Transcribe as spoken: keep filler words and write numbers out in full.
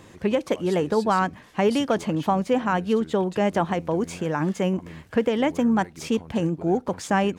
佢一直以嚟都話喺呢個情況之下要做嘅就係保持冷靜。佢哋咧正密切評估局勢，